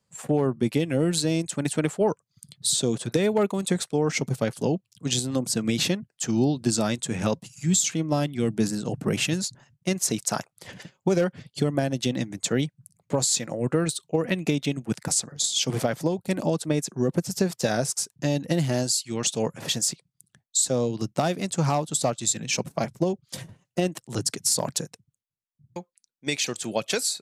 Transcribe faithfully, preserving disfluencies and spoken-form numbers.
for beginners in twenty twenty-four. So today we're going to explore Shopify Flow, which is an automation tool designed to help you streamline your business operations and save time, whether you're managing inventory, processing orders, or engaging with customers. Shopify Flow can automate repetitive tasks and enhance your store efficiency. So let's dive into how to start using Shopify Flow, and let's get started. Make sure to watch it